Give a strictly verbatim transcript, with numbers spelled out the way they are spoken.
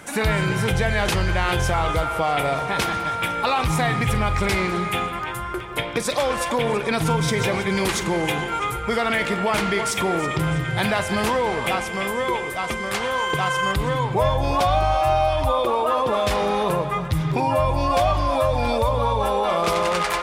Still in, this is Johnny Osborne, the dancehall godfather. Alongside Bitty McLean. It's the old school in association with the new school. We're gonna make it one big school. And that's my rule, that's my rule, that's my rule, that's my rule. Whoa, whoa, whoa, whoa, whoa, whoa. Whoa, whoa, whoa, whoa, whoa, whoa.